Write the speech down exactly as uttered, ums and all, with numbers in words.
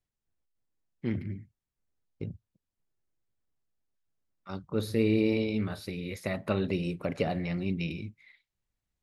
Hmm. Aku sih masih settle di pekerjaan yang ini.